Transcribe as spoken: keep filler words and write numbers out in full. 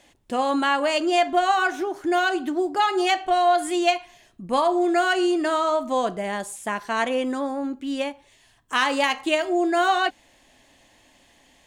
To małe niebożuch, no i długo nie pozje, bo uno ino wodę z sacharyną pije, a jakie uno